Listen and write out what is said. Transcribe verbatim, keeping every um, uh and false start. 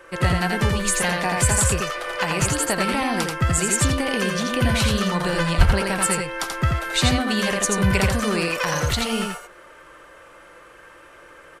Na webových stránkách Sazky. A jestli jste vyhráli, zjistíte i díky naší mobilní aplikaci. Všem výhercům gratuluji a přeji